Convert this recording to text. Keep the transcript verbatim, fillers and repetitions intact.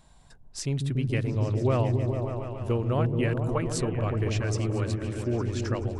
seems to be getting on well, though not yet quite so buckish as he was before his trouble.